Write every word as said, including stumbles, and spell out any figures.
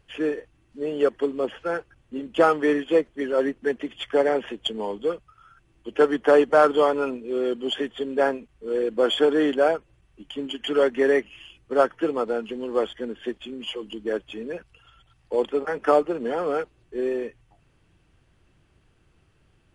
yapılmasına imkan verecek bir aritmetik çıkaran seçim oldu. Bu tabii Tayyip Erdoğan'ın e, bu seçimden e, başarıyla ikinci tura gerek bıraktırmadan Cumhurbaşkanı seçilmiş olduğu gerçeğini ortadan kaldırmıyor ama e,